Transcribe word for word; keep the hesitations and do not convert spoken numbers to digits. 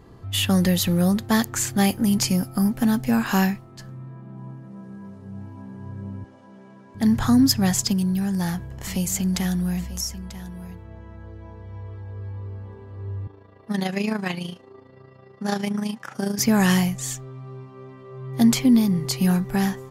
Shoulders rolled back slightly to open up your heart. And palms resting in your lap, facing downward. Facing downward. Whenever you're ready, lovingly close your eyes and tune in to your breath.